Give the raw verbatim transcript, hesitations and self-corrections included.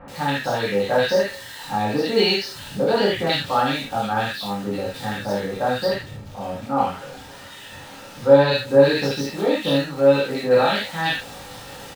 hand side data set as it is, whether it can find a match on the left hand side data set or not. Where there is a situation where in the right hand